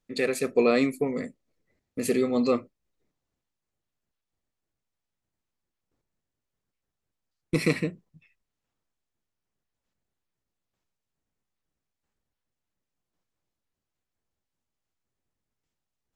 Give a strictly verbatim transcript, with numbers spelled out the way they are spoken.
Muchas gracias por la info, me, me sirvió un montón.